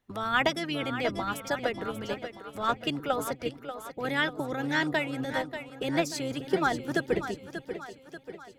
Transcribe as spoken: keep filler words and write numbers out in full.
വാടക വീടിന്റെ master ബെഡ്റൂമിലെ walk-in ക്ലോസറ്റിൽ ഒരാൾക്ക് ഉറങ്ങാൻ കഴിയുന്നത് എന്നെ ശരിക്കും അത്ഭുതപ്പെടുത്തി.